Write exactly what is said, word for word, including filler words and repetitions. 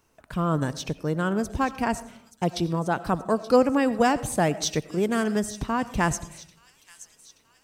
That's Strictly Anonymous Podcast at gmail dot com, or go to my website, strictly anonymous podcast